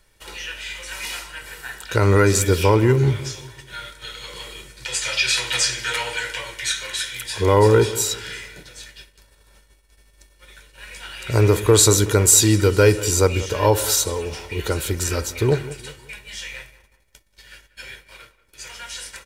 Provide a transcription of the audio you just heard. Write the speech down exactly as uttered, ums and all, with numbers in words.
Can raise the volume. Lower it. And of course, as you can see, the date is a bit off, so we can fix that too.